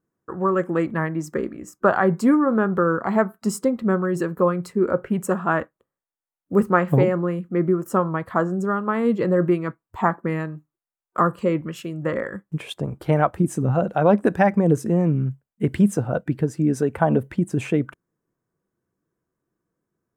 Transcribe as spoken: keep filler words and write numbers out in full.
were like late nineties babies. But I do remember, I have distinct memories of going to a Pizza Hut with my family, oh. maybe with some of my cousins around my age, and there being a Pac-Man arcade machine there. Interesting. Cannot Pizza the Hut. I like that Pac-Man is in a Pizza Hut because he is a kind of pizza-shaped